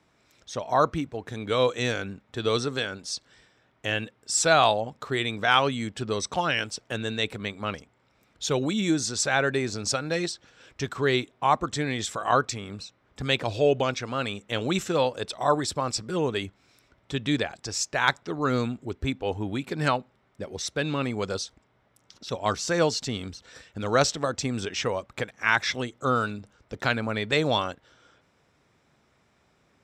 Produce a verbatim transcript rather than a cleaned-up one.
So our people can go in to those events and sell, creating value to those clients, and then they can make money. So we use the Saturdays and Sundays to create opportunities for our teams to make a whole bunch of money, and we feel it's our responsibility to do that, to stack the room with people who we can help that will spend money with us, so our sales teams and the rest of our teams that show up can actually earn the kind of money they want